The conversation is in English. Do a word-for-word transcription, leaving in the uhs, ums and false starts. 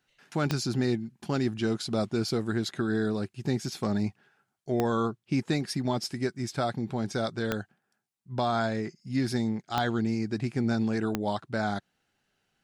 Fuentes has made plenty of jokes about this over his career. Like, he thinks it's funny, or he thinks he wants to get these talking points out there by using irony that he can then later walk back.